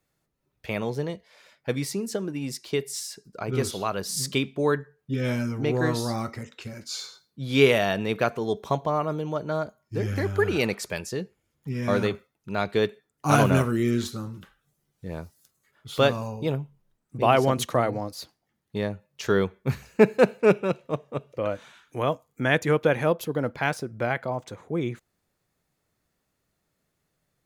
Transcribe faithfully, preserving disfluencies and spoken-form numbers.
panels in it. Have you seen some of these kits? I Those, guess a lot of skateboard yeah, the makers. Raw Rocket kits. Yeah, and they've got the little pump on them and whatnot. They're yeah. they're pretty inexpensive. Yeah. Are they not good? I I've don't know. never used them. Yeah. So, but, you know. Buy once, cry once. Yeah, true. But, well, Matthew, hope that helps. We're going to pass it back off to Hui.